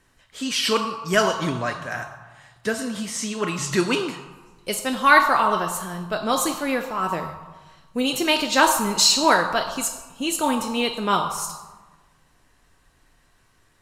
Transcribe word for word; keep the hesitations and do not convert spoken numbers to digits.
He shouldn't yell at you like that. Doesn't he see what he's doing? It's been hard for all of us, hon, but mostly for your father. We need to make adjustments, sure, but he's he's going to need it the most.